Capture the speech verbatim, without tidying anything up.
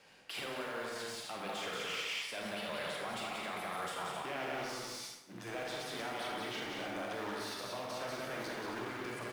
Killers of a Church, seven killers. Why don't you kick off the first one? Yeah, it was, that's just the observation that there was about seven things that were really difficult.